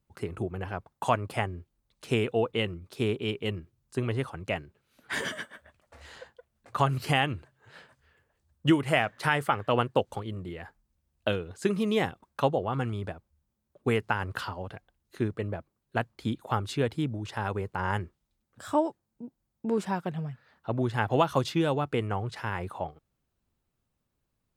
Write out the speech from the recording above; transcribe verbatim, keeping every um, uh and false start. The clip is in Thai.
เสียงถูกไหมนะครับคอนแคน K O N K A N ซึ่งไม่ใช่ขอนแก่นคอนแคนอยู่แถบชายฝั่งตะวันตกของอินเดียเออซึ่งที่เนี่ยเขาบอกว่ามันมีแบบเวตาลเคาท์อ่ะคือเป็นแบบลัทธิความเชื่อที่บูชาเวตาลเขาบูชากันทำไมเขาบูชาเพราะว่าเขาเชื่อว่าเป็นน้องชายของ